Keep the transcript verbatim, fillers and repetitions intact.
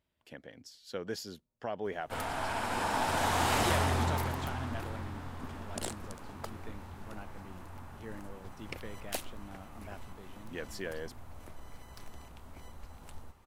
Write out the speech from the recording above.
campaigns. So this is probably happening. Yeah, we just talked about China meddling in elections. Like, do you think we're not going to be hearing a little deep fake action uh, on behalf of Beijing? Yeah, the C I A is